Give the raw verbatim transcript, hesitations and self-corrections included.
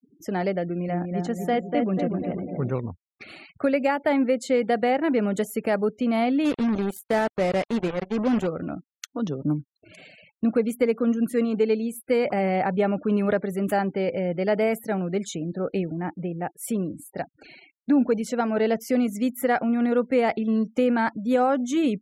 nazionale dal duemiladiciassette. Buongiorno. Buongiorno. Collegata invece da Berna abbiamo Jessica Bottinelli in lista per i Verdi. Buongiorno. Buongiorno. Dunque, viste le congiunzioni delle liste, eh, abbiamo quindi un rappresentante eh, della destra, uno del centro e una della sinistra. Dunque, dicevamo, relazioni Svizzera-Unione Europea, il tema di oggi.